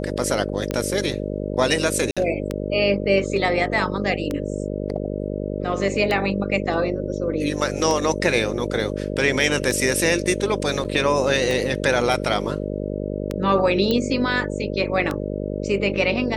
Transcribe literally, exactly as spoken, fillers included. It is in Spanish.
¿Qué pasará con esta serie? ¿Cuál es la serie? Pues, este, si la vida te da mandarinas. No sé si es la misma que estaba viendo tu sobrino. Ima- no, no creo, no creo. Pero imagínate, si ese es el título, pues no quiero eh, eh, esperar la trama. No, buenísima. Sí que, bueno, si te quieres enganchar